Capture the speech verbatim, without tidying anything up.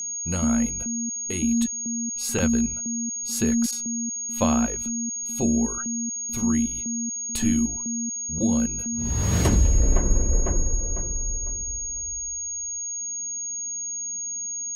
nine, eight, seven, six, five, four, three, two, one.